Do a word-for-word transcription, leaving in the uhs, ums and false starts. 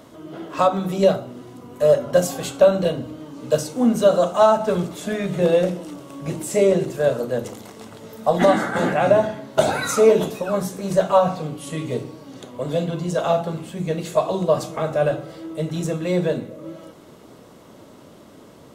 haben wir äh, das verstanden, dass unsere Atemzüge gezählt werden. Allah zählt für uns diese Atemzüge. Und wenn du diese Atemzüge nicht für Allah in diesem Leben